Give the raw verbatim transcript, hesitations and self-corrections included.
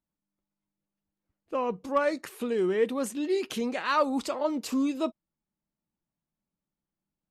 The brake fluid was leaking out onto the